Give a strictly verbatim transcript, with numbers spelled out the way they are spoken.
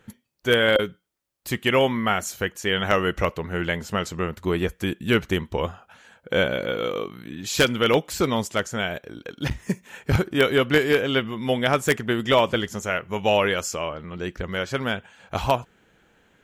inte tycker om Mass Effect-serien, här har vi pratat om hur länge som helst, så behöver vi inte gå jättedjupt in på. Uh, kände väl också någon slags sån här jag, jag, jag blev, eller många hade säkert blivit glada liksom så här, vad var det jag sa eller något liknande, men jag kände mig, jaha,